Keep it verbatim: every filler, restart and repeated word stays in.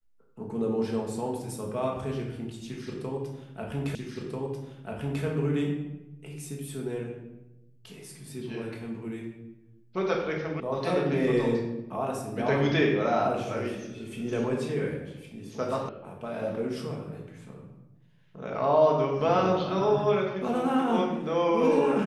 Donc on a mangé ensemble, c'était sympa. Après, j'ai pris une petite île flottante. Après une crème flottante. Après une crème brûlée. Exceptionnelle. Qu'est-ce que c'est bon la Ok. crème brûlée? Toi, t'as pris la crème brûlée, Non, toi, t'as pris une flottante. mais. Ah là, c'est Mais t'as daron. goûté, Ah, voilà. Bah oui. j'ai j'ai fini la moitié, ouais. J'ai fini sur Ça le. part. Ah, pas, elle a pas eu le choix, elle avait plus faim. Ouais. Oh, dommage. Non, la truite Oh là au là! micro-ondes. Oh là là! No.